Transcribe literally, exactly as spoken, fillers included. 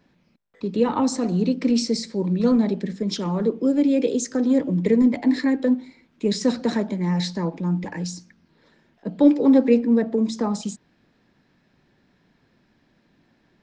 Die D A sal hierdie krisis formeel na die provinsiale owerhede eskaleer om dringende ingryping, deursigtigheid en herstelplan te eis. 'n Pomponderbreking by pompstasies